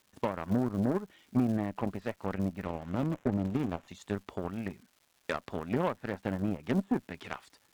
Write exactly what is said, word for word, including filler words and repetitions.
svarar mormor, min kompis Ekorren i granen och min lilla syster Polly. Ja, Polly har förresten en egen superkraft.